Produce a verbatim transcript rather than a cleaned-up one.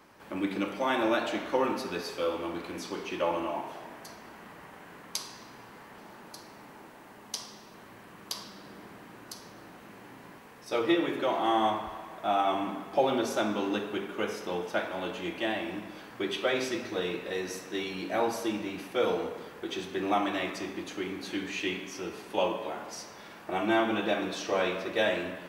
And we can apply an electric current to this film and we can switch it on and off. So here we've got our um, Polymer liquid crystal technology again, which basically is the L C D film which has been laminated between two sheets of float glass. And I'm now going to demonstrate again